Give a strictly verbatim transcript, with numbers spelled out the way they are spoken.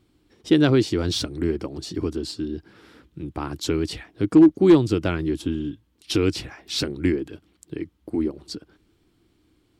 现在会喜欢省略东西，或者是嗯把它遮起来。雇雇佣者当然就是遮起来、省略的，对，雇佣者。